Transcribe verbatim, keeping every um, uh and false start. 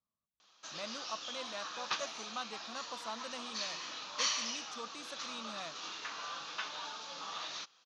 ਮੈਨੂੰ ਆਪਣੇ ਲੈਪਟਾਪ 'ਤੇ ਫਿਲਮਾਂ ਦੇਖਣਾ ਪਸੰਦ ਨਹੀਂ ਹੈ। ਇਹ ਕਿੰਨੀ ਛੋਟੀ ਸਕਰੀਨ ਹੈ।